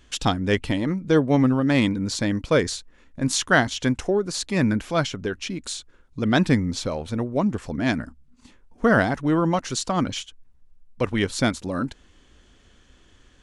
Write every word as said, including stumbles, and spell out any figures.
Each time they came, their woman remained in the same place, and scratched and tore the skin and flesh of their cheeks, lamenting themselves in a wonderful manner. Whereat we were much astonished. But we have since learnt